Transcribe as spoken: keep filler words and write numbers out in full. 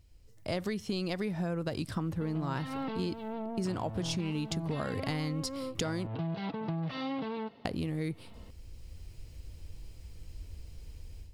everything, every hurdle that you come through in life, it is an opportunity to grow. And don't, you know,